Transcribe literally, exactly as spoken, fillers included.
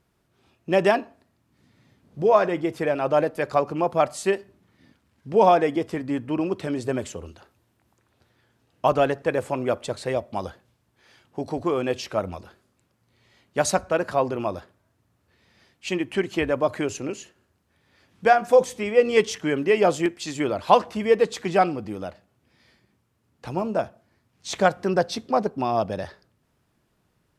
Neden? Bu hale getiren Adalet ve Kalkınma Partisi bu hale getirdiği durumu temizlemek zorunda. Adalette reform yapacaksa yapmalı. Hukuku öne çıkarmalı. Yasakları kaldırmalı. Şimdi Türkiye'de bakıyorsunuz, ben Fox T V'ye niye çıkıyorum diye yazıp çiziyorlar. Halk T V'de çıkacaksın mı diyorlar. Tamam da çıkarttığında çıkmadık mı habere?